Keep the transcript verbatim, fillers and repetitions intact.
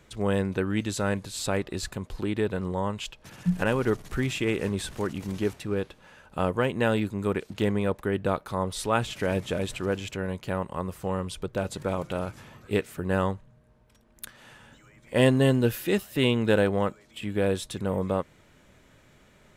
when the redesigned site is completed and launched, and I would appreciate any support you can give to it. Uh, right now you can go to gaming upgrade dot com slash strategize to register an account on the forums, but that's about uh, it for now. And then the fifth thing that I want you guys to know about